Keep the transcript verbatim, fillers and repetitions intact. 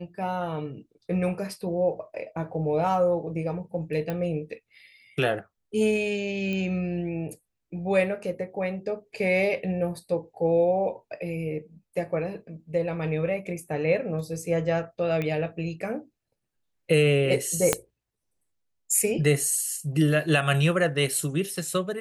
nunca, nunca estuvo eh, acomodado, digamos, completamente. Claro. Y mm, bueno, ¿qué te cuento? Que nos tocó, eh, ¿te acuerdas de la maniobra de Cristaler? No sé si allá todavía la aplican. Eh, Es, de, ¿sí? de s- la, la maniobra de subirse sobre